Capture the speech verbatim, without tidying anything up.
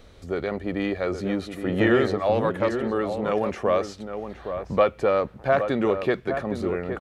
that M P D has used for years, and all of our customers know and trust, but uh, packed into a kit that comes with an